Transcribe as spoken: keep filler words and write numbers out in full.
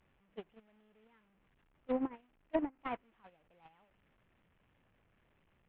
สืบพิมพ์วันนี้หรือยังรู้ไหมเรื่องนั้นกลายเป็นข่าวใหญ่ไปแล้ว